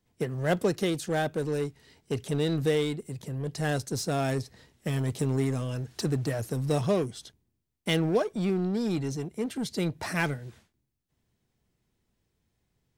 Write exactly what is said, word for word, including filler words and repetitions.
It replicates rapidly, it can invade, it can metastasize, and it can lead on to the death of the host. And what you need is an interesting pattern.